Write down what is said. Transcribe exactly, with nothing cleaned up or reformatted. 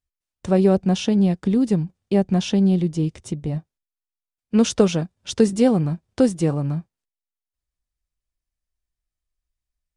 Твое отношение к людям и отношение людей к тебе. Ну что же, что сделано, то сделано.